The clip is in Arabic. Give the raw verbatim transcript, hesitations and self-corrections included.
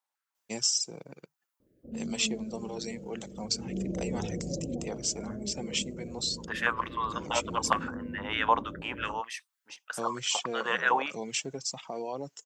ناس ماشية بنظام اللي هو زي ما باقول لك اللي هو مثلًا هتكتب قايمة على الحاجات التكتيكية بس أنا مثلًا ماشيين بالنُص. أنت شايف برضه النظام ده ماشيين يعتبر صح، مثلًا إن هي برضه تجيب لو هو مش مش مثلًا هو مش مش مقتدر هو أوي؟ هو مش فكرة صح أو غلط.